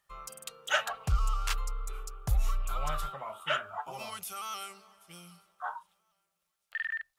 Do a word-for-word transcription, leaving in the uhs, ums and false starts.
I want to talk about food. One more time. Yeah.